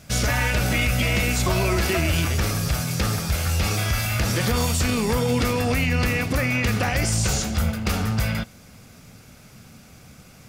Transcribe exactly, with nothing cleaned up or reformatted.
Santa begins for a day. There comes to roll the wheel and play the dice.